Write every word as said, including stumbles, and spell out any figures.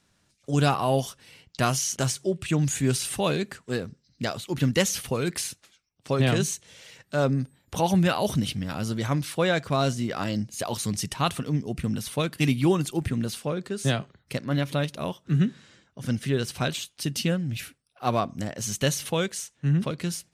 Oder auch, dass das Opium fürs Volk, äh, ja, das Opium des Volks, Volkes, ja. ähm, brauchen wir auch nicht mehr. Also wir haben vorher quasi ein, ist ja auch so ein Zitat von irgendeinem Opium des Volkes, Religion ist Opium des Volkes, ja. Kennt man ja vielleicht auch, mhm. auch wenn viele das falsch zitieren, mich, aber na, es ist des Volks, mhm. Volkes.